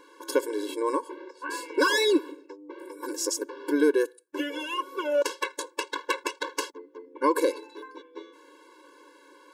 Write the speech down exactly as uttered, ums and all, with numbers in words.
Treffen die sich nur noch? Nein! Mann, ist das eine blöde... Okay.